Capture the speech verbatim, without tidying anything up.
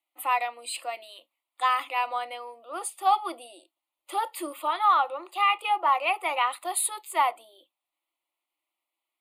فراموش کنی. قهرمان اون روز تو بودی. تو طوفان آروم کردی و برای درخت‌ها سوت زدی.